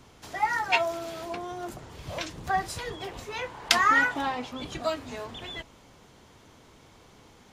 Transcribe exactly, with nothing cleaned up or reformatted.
Pode ser, tem que ser. E te banhou.